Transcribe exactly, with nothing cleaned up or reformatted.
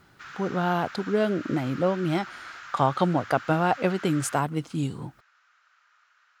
พูดว่าทุกเรื่องในโลกเนี้ยขอขมวดกลับไปว่า everything start with you